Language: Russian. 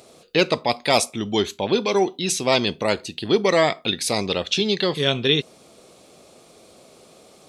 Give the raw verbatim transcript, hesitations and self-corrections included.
Это подкаст «Любовь по выбору», и с вами практики выбора Александр Овчинников и Андрей.